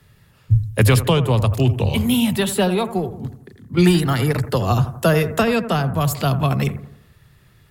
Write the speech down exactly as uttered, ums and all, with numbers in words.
Että jos toi tuolta putoo. Niin, että jos siellä joku liina irtoaa tai, tai jotain vastaavaa, niin